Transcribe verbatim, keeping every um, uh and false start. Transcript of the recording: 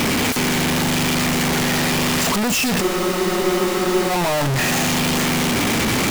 Включи роман.